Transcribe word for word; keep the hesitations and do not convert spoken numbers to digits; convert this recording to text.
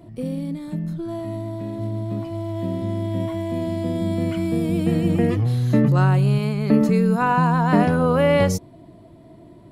in a plane, flying too high.